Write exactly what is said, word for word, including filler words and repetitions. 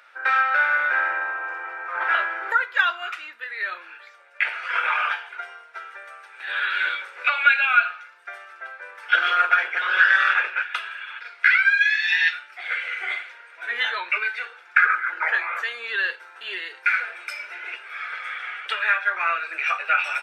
Fuck y'all want these videos. Oh my god. Oh my god. He gonna continue to eat it. Don't have her while it isn't that hot.